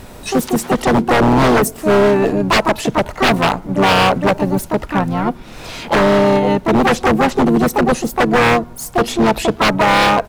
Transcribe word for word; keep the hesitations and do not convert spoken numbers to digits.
szósty styczeń to nie jest data przypadkowa dla, dla tego spotkania, ponieważ to właśnie dwudziestego szóstego stycznia przypada